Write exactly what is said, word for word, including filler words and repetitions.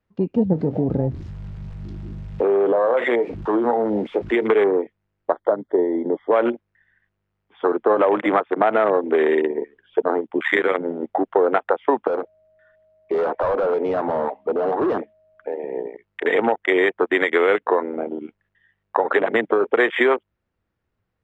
¿Qué, qué es lo que ocurre? Eh, la verdad que tuvimos un septiembre bastante inusual, sobre todo la última semana donde se nos impusieron un cupo de nafta super, que hasta ahora veníamos, veníamos bien. Eh, creemos que esto tiene que ver con el congelamiento de precios